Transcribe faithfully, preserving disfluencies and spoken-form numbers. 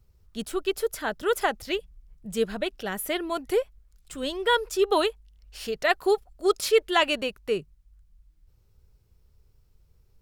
কিছু কিছু ছাত্রছাত্রী যেভাবে ক্লাসের মধ্যে চুয়িং গাম চিবোয় সেটা খুব কুৎসিত লাগে দেখতে।